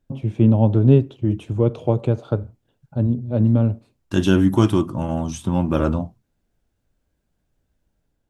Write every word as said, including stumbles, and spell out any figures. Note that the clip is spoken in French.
Tu fais une randonnée, tu, tu vois trois, quatre animaux. T'as déjà vu quoi, toi, en justement te baladant?